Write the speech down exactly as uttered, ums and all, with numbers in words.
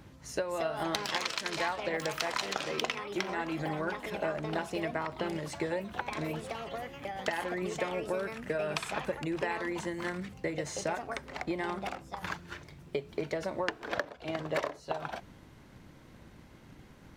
So, uh, um, as it turns out, they're defective. They do not even work. Uh, nothing about them is good. I mean, batteries don't work. Uh, I put new batteries in them. They just suck, you know? It, it doesn't work. And, uh, so...